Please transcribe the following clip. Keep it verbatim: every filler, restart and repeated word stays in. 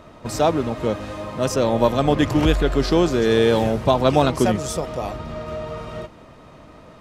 Le sable, donc euh, là, ça, on va vraiment découvrir quelque chose et on part vraiment à l'inconnu. Ça ne sort pas.